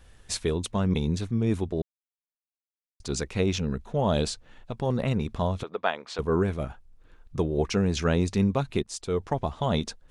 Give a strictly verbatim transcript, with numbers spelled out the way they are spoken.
fields by means of movable as occasion requires upon any part of the banks of a river. The water is raised in buckets to a proper height